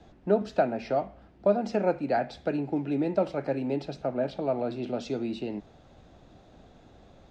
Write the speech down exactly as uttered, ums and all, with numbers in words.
No obstant això, poden ser retirats per incompliment dels requeriments establerts a la legislació vigent.